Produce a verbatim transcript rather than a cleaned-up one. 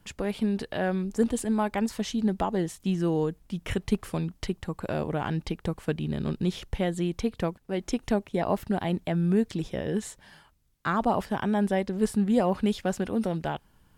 Entsprechend ähm, sind es immer ganz verschiedene Bubbles, die so die Kritik von TikTok äh, oder an TikTok verdienen und nicht per se TikTok, weil TikTok ja oft nur ein Ermöglicher ist. Aber auf der anderen Seite wissen wir auch nicht, was mit unserem Daten.